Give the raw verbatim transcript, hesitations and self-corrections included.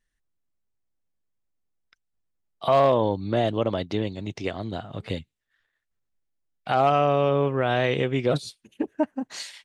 Oh man, what am I doing? I need to get on that. Okay. All right, here we go.